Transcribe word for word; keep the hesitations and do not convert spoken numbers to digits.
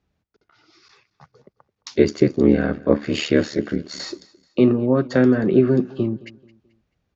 A state may have official secrets in wartime and even in peace.